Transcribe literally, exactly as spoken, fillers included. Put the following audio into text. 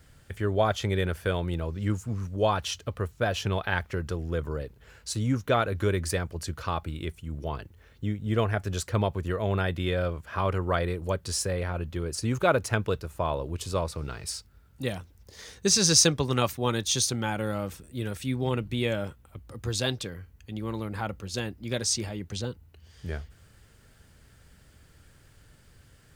If you're watching it in a film, you know, you've watched a professional actor deliver it. So you've got a good example to copy if you want. You you don't have to just come up with your own idea of how to write it, what to say, how to do it. So you've got a template to follow, which is also nice. Yeah. This is a simple enough one. It's just a matter of, you know, if you want to be a, a, a presenter and you want to learn how to present, you got to see how you present. Yeah.